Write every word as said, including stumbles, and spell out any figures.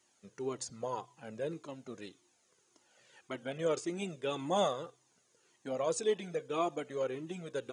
towards ma and then come to re. But when you are singing ga ma, you are oscillating the ga, but you are ending with the